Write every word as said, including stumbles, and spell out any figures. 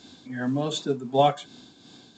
Here, most of the blocks